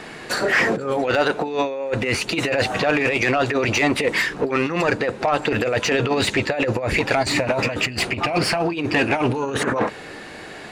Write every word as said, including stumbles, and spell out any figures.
Odată cu deschiderea Spitalului Regional de Urgențe, un număr de paturi de la cele două spitale va fi transferat la acel spital sau integral se va